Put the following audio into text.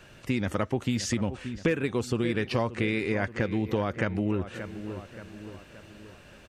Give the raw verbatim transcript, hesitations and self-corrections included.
fra pochissimo per ricostruire ciò che è accaduto a Kabul.